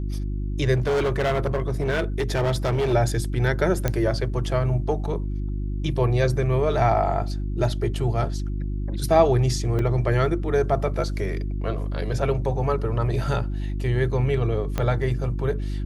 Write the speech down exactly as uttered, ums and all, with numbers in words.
Y dentro de lo que era la nata para cocinar, echabas también las espinacas hasta que ya se pochaban un poco y ponías de nuevo las, las pechugas. Eso estaba buenísimo y lo acompañaban de puré de patatas que, bueno, a mí me sale un poco mal, pero una amiga que vive conmigo lo, fue la que hizo el puré.